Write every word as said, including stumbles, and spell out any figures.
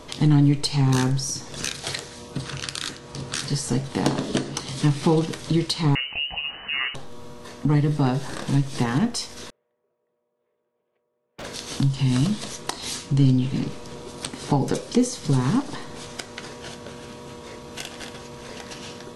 and on your tabs, just like that. Now fold your tab right above, like that. Okay, then you can fold up this flap,